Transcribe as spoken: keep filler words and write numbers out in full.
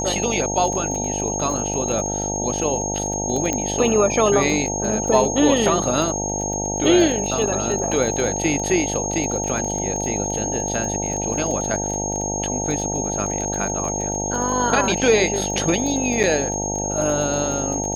其中也包括你所刚才说的，我受我为你受为你我受冷吹，呃，包括伤痕。嗯对，嗯，是的，是的，对对，这这一首这个专辑，这个整整三十年，昨天我才从 Facebook 上面看到的。啊，那你对纯音乐，呃，